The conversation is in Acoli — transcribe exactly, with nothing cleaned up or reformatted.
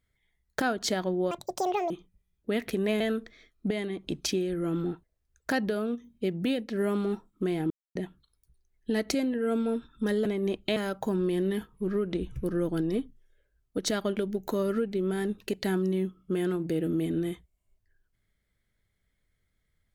Ka ocako wot wek inen bene itye romo ka dong ibit romo me ameda. Latin romo ma ni ea kom mine Urudi Uruku-ni ocako lubo kor Urudi man ki tamni meno obedo mine.